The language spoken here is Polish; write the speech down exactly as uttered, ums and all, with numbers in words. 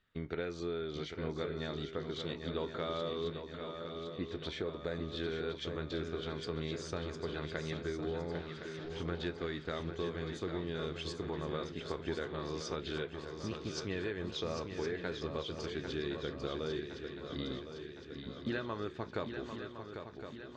imprezy, żeśmy ogarniali praktycznie i lokal, i to czy się odbędzie, czy będzie wystarczająco miejsca, niespodzianka nie było, czy będzie to i tamto, więc ogólnie wszystko było na wąskich papierach na zasadzie nikt nic nie wie, więc trzeba pojechać, zobaczyć co się dzieje i tak dalej. I ile mamy fuck-upów.